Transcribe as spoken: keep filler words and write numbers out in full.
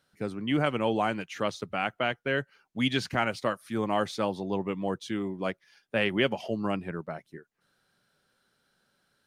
because when you have an O-line that trusts a back back there, we just kind of start feeling ourselves a little bit more too, like, hey, we have a home run hitter back here.